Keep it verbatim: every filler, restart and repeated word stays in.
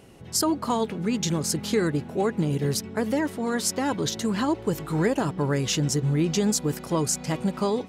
So-called regional security coordinators are therefore established to help with grid operations in regions with close technical